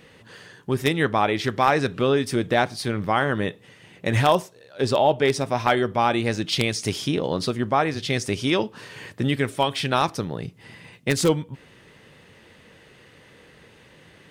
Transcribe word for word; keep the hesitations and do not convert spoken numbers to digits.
within your body. It's your body's ability to adapt to an environment. And health is all based off of how your body has a chance to heal. And so if your body has a chance to heal, then you can function optimally. And so